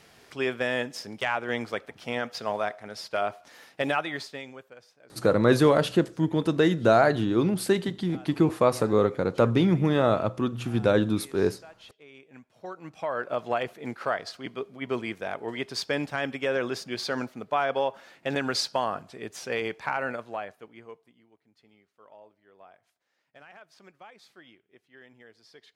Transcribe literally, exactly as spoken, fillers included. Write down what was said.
events and gatherings like the camps and all that kind of stuff. And now that you're staying with us. Cara, mas eu acho que é por conta da idade. Eu não sei o que, que, que eu faço agora, cara. Tá bem ruim a, a produtividade dos pés. Important part of life in Christ. We we believe that, where we get to spend time together, listen to a sermon from the Bible, and then respond. It's a pattern of life that we hope that you will continue for all of your life. And I have some advice for you if you're in here as a sixth